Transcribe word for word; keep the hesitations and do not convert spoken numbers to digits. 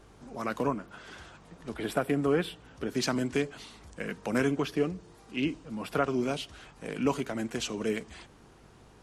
o Ana Corona. Lo que se está haciendo es, precisamente, eh, poner en cuestión y mostrar dudas, eh, lógicamente, sobre